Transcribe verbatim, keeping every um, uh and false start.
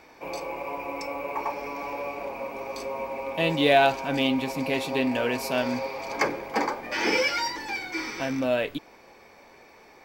And yeah, I mean, just in case you didn't notice, I'm... I'm, uh...